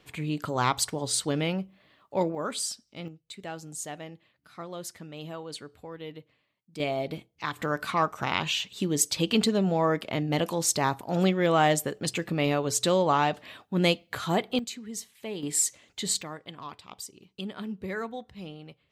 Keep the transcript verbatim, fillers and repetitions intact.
after he collapsed while swimming. Or worse, in two thousand seven, Carlos Camejo was reported dead after a car crash. He was taken to the morgue and medical staff only realized that Mister Camejo was still alive when they cut into his face to start an autopsy. In unbearable pain,